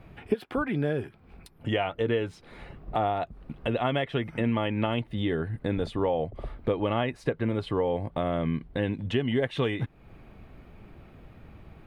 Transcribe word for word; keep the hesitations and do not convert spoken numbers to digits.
It's pretty new. Yeah, it is. Uh, I'm actually in my ninth year in this role, but when I stepped into this role, um, and Jim, you actually